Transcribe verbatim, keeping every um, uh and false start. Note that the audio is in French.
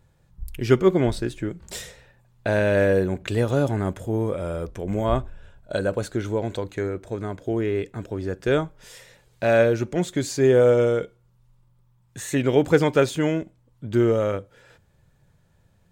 Je peux commencer si tu veux. Euh, donc l'erreur en impro, euh, pour moi, euh, d'après ce que je vois en tant que prof d'impro et improvisateur, euh, je pense que c'est, euh, c'est une représentation de... Euh,